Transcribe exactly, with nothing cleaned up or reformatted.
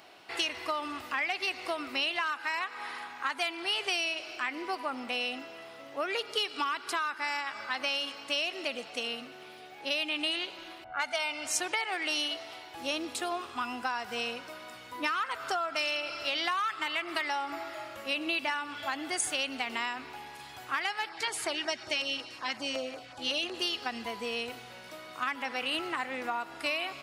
அழகிற்கும் மேலாக அதன் மீது அன்பு கொண்டேன். ஒளிக்கு மாற்றாக அதை தேர்ந்தெடுத்தேன். ஏனெனில் அதன் சுடரொளி என்றும் மங்காது. ஞானத்தோடு எல்லா நலன்களும் என்னிடம் வந்து சேர்ந்தன. அளவற்ற செல்வத்தை அது ஏந்தி வந்தது. ஆண்டவரின் அருள்வாக்கு.